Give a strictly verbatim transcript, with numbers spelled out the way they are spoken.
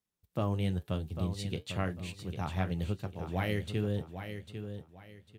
phone in. The phone continues to get charged without having to hook up a wire to it. Wire to it. Wire to it.